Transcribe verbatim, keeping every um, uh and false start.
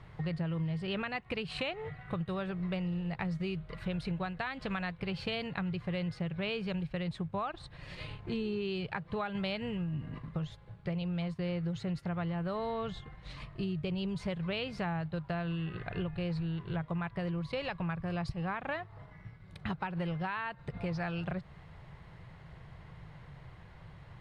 aquests alumnes. I hem anat creixent, com tu ben has dit, fem cinquanta anys, hem anat creixent amb diferents serveis i amb diferents suports i actualment doncs, tenim més de dos-cents treballadors i tenim serveis a tot el, el que és la comarca de l'Urgell, la comarca de la Segarra, a part del Gat, que és el